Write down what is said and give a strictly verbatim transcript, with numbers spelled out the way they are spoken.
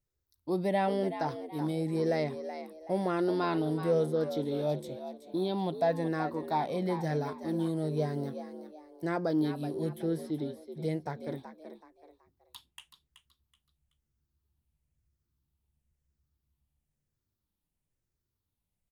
Obere anwụnta emeriela ya. Ụmụ anụmanụ ndị ọzọ chịrị ya ọchị. Ihe mmụta dị n'akụkọ a: eledala onye iro gị anya, n'agbanyeghị otu o siri dị ntakịrị.